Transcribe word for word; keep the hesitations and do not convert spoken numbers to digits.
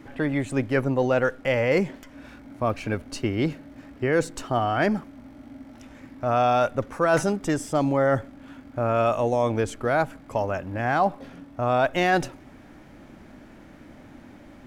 You're usually given the letter a, function of t. Here's time. Uh, the present is somewhere uh, along this graph. Call that now. Uh, and